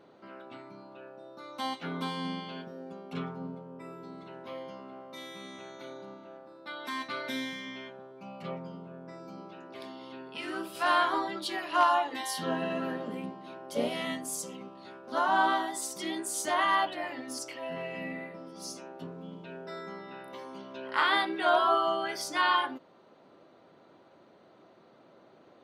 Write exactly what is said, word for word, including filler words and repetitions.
You found your heart swirling, dancing, lost in Saturn's curves. I know it's not